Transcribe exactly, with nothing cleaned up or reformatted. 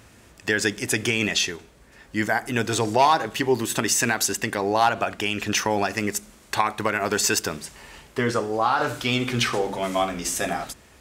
there's a, it's a gain issue. You've, you know, there's a lot of people who study synapses think a lot about gain control. I think it's talked about in other systems. There's a lot of gain control going on in these synapses.